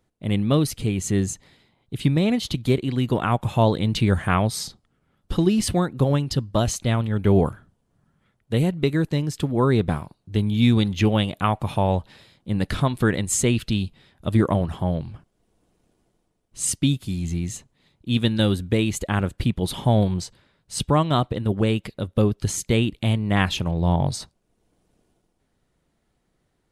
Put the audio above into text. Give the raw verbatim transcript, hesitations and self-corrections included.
And in most cases, if you managed to get illegal alcohol into your house, police weren't going to bust down your door. They had bigger things to worry about than you enjoying alcohol in the comfort and safety of your own home. Speakeasies, even those based out of people's homes, sprung up in the wake of both the state and national laws.